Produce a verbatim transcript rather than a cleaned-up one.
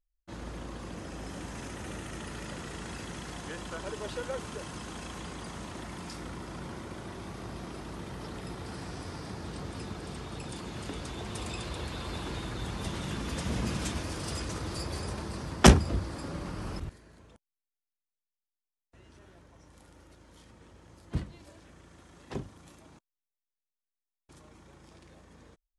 Hadi başarılar size.